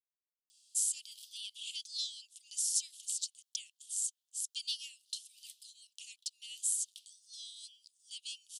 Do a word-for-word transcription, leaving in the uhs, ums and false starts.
suddenly and headlong from the surface to the depths, spinning out from their compact mass a long, living